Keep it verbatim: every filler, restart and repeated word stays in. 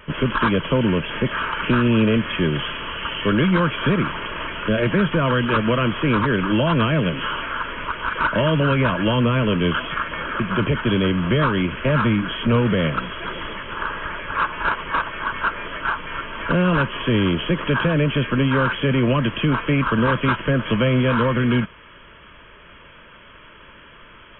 We could see a total of sixteen inches for New York City. Now, if this, Albert, what I'm seeing here, Long Island, all the way out, Long Island is depicted in a very heavy snow band. Well, let's see, six to ten inches for New York City, one to two feet for northeast Pennsylvania, northern New